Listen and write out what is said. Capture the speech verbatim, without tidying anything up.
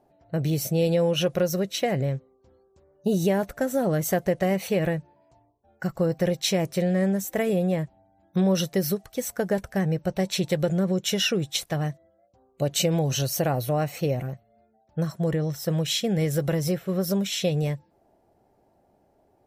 Объяснения уже прозвучали. И я отказалась от этой аферы. Какое-то рычательное настроение. Может, и зубки с коготками поточить об одного чешуйчатого. «Почему же сразу афера?» — нахмурился мужчина, изобразив возмущение.